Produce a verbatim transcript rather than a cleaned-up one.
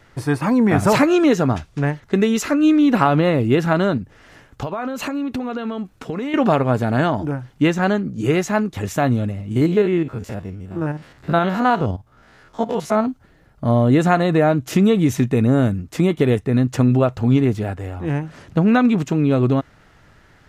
상임위에서? 아, 상임위에서만. 네. 근데 이 상임위 다음에 예산은 법안은 상임위 통과되면 본회의로 바로 가잖아요. 네. 예산은 예산결산위원회 예결위를 거쳐야 됩니다. 네. 그다음에 하나 더 헌법상 어, 예산에 대한 증액이 있을 때는 증액 결의할 때는 정부가 동의를 해줘야 돼요. 네. 근데 홍남기 부총리가 그동안